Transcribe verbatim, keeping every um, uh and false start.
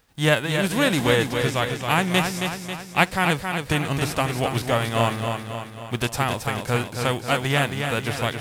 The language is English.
Yeah, it yeah, was really yeah, weird because like, I missed, I kind of didn't understand what was going on with the title thing. Cause, so at the end, they're just like,